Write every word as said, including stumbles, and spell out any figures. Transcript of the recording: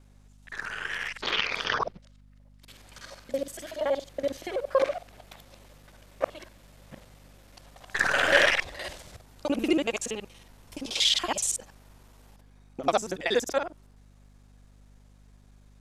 Willst du vielleicht einen Film gucken? Und Filme wechseln. Finde ich scheiße. Was ist denn Alistair?